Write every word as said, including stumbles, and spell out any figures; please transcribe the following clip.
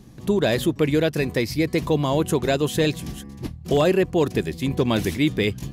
La temperatura es superior a treinta y siete coma ocho grados Celsius o hay reporte de síntomas de gripe